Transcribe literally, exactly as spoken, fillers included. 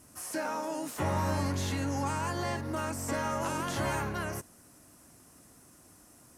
Won't you? I let myself drown.